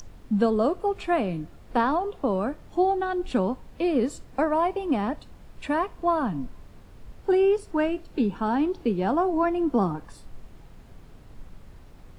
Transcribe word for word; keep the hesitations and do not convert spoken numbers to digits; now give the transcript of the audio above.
The local train bound for Honancho is arriving at track one. Please wait behind the yellow warning blocks.